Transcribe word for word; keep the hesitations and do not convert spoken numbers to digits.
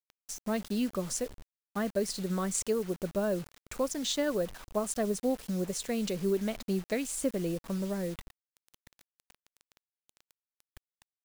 Like you, gossip. I boasted of my skill with the bow. 'Twas in Sherwood, whilst I was walking with a stranger who had met me very civilly upon the road.